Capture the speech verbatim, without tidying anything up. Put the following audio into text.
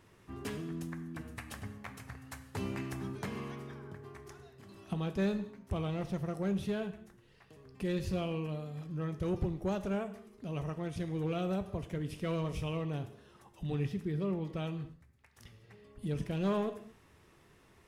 Emetent per la nostra freqüència, que és el noranta-u punt quatre de la freqüència modulada pels que visqueu a Barcelona o municipis del voltant, i els que no,